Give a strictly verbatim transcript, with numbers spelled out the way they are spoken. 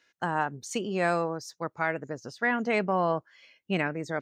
um, C E Os were part of the Business Roundtable. You know, these are